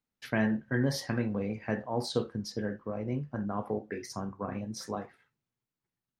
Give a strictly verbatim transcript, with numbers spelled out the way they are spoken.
friend Ernest Hemingway had also considered writing a novel based on Ryan's life.